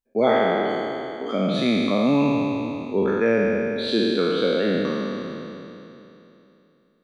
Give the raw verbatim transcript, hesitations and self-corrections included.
واحد وخمسين قانون وكتاب ستة وسبعين قانون.